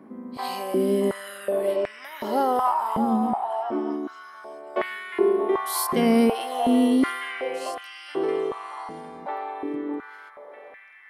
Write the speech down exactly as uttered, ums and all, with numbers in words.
Here in my heart you stay.